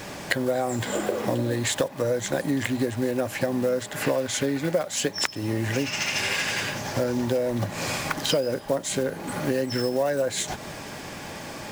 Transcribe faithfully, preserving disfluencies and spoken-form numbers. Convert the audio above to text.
come round on the stock birds. That usually gives me enough young birds to fly the season, about sixty usually. And um, so that once the, the eggs are away, they